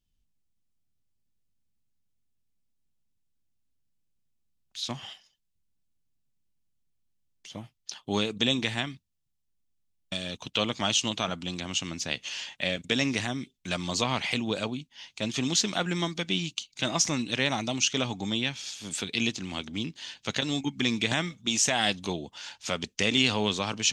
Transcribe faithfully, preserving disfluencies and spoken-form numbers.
صح. صح. وبيلينجهام، آه كنت اقول لك معلش نقطه على بيلينجهام عشان ما انساهاش. آه بيلينجهام لما ظهر حلو قوي كان في الموسم قبل ما مبابي يجي، كان اصلا الريال عندها مشكله هجوميه في, في قله المهاجمين، فكان وجود بيلينجهام بيساعد جوه، فبالتالي هو ظهر